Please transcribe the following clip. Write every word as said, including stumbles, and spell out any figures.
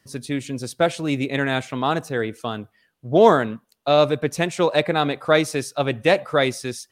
institutions, especially the International Monetary Fund, warn of a potential economic crisis, of a debt crisis